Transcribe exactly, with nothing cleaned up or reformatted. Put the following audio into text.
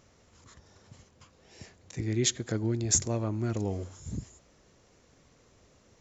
ты горишь как огонь я слава мэрлоу